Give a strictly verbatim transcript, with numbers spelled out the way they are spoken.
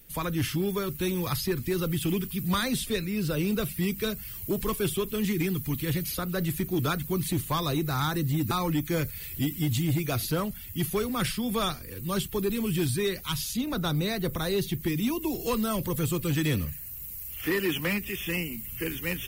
fala de chuva, eu tenho a certeza absoluta que mais feliz ainda fica o professor Tangerino, porque a gente sabe da dificuldade quando se fala aí da área de hidráulica e, e de irrigação, e foi uma chuva, nós poderíamos dizer, acima da média para este período ou não, professor Tangerino? Felizmente sim, felizmente